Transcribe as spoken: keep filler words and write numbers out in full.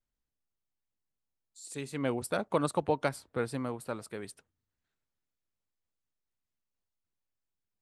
Sí, sí me gusta. Conozco pocas, pero sí me gustan las que he visto.